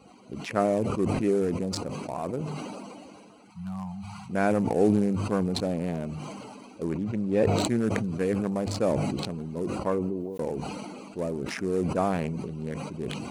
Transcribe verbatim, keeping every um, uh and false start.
The child to appear against a father? No, madam, old and infirm as I am, I would even yet sooner convey her myself to some remote part of the world, till I were sure of dying in the expedition.